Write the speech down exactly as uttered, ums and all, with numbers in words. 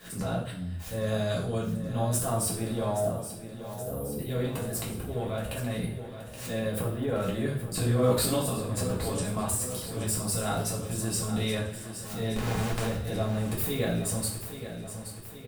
Där. Eh, och någonstans så vill jag jag vill inte att det ska påverka mig, eh, för det gör det ju. Så det var ju också någonstans att man sätter på sig en mask och liksom sådär, så att precis som det är eh, det var rätt eller annat inte fel liksom.